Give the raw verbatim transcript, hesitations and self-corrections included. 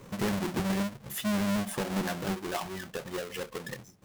terme de domaine finalement formé la base de l'armée impériale japonaise.